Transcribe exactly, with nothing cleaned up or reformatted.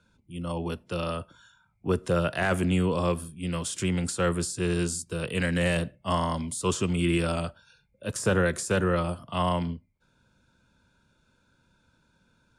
you know, with the with the avenue of, you know, streaming services, the internet, um, social media, et cetera, et cetera. Um,